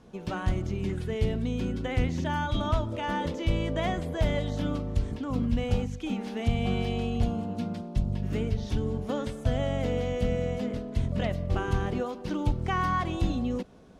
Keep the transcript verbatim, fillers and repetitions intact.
E vai dizer, me deixa louca de desejo. No mês que vem vejo você. Prepare outro carinho.